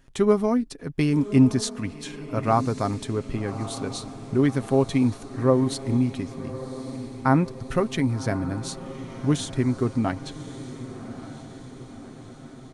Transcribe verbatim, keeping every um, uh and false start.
To avoid being indiscreet, rather than to appear useless, Louis the fourteenth rose immediately, and, approaching His Eminence, wished him good night.